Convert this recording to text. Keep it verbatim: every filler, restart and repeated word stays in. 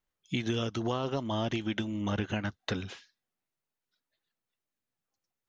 இது அதுவாக மாறிவிடும் மறுகணத்தில்.